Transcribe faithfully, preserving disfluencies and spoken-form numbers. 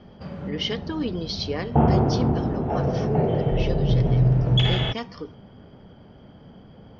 Le château initial, bâti par le roi Foulques de Jérusalem, comptait quatre tours.